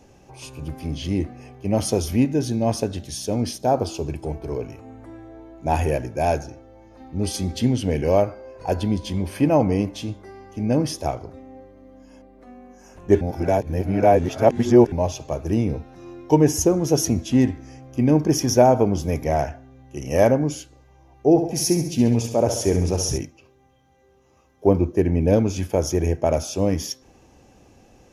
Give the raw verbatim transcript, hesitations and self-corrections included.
de fingir que nossas vidas e nossa adicção estava sob controle. Na realidade, nos sentimos melhor, admitimos finalmente que não estavam. Depois de estabelecer o nosso padrinho, começamos a sentir que não precisávamos negar quem éramos ou o que sentíamos para sermos aceitos. Quando terminamos de fazer reparações,